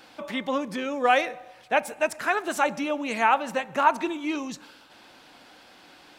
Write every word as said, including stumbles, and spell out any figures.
people who do, right? That's, that's kind of this idea we have, is that God's going to use